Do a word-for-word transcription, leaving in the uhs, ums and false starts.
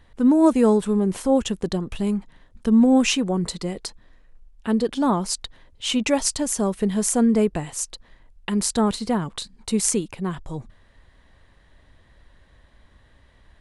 The more the old woman thought of the dumpling, the more she wanted it, and at last she dressed herself in her Sunday best and started out to seek an apple.